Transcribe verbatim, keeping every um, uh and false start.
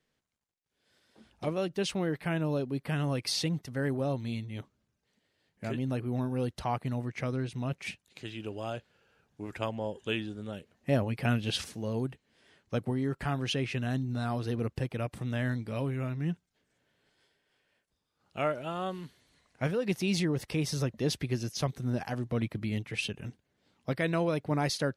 I feel like this one we were kind of like we kind of like synced very well, me and you. You know what I mean? Like we weren't really talking over each other as much. Because you know why? We were talking about Ladies of the Night. Yeah, we kind of just flowed. Like where your conversation ended, and I was able to pick it up from there and go. You know what I mean? All right. Um, I feel like it's easier with cases like this because it's something that everybody could be interested in. Like I know, like when I start